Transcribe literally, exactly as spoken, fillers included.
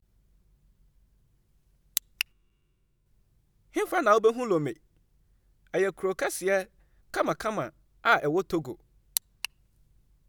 Hemfa na wobɛhu Lome? Ɛyɛ kuro kɛseɛ kamakama a ɛwɔ Togo.